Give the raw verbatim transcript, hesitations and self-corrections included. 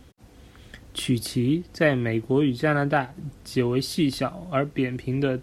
曲奇在美国与加拿大皆为细小而扁平的